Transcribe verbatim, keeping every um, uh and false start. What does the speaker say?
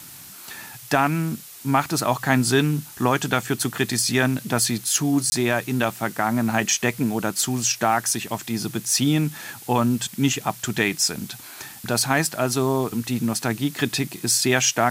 dann macht es auch keinen Sinn, Leute dafür zu kritisieren, dass sie zu sehr in der Vergangenheit stecken oder zu stark sich auf diese beziehen und nicht up-to-date sind. Das heißt also, die Nostalgiekritik ist sehr stark